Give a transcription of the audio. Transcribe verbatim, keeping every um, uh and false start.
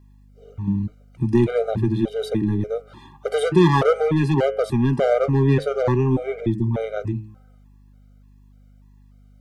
देख फिर तुझे सही लगेगा। तो तुझे हॉरर मूवी ऐसे बहुत पसंद है, तो हॉरर मूवी ऐसा तो हॉरर मूवी भेज दूंगा एक आधी।